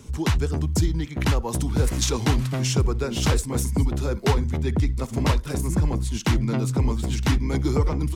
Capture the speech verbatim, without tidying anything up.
Während du Zähne knabberst, du hässlicher Hund. Ich höre deinen Scheiß meistens nur mit halben Ohren wie der Gegner von Mike Tyson. Das kann man sich nicht geben, denn das kann man sich nicht geben. Mein Gehör an dem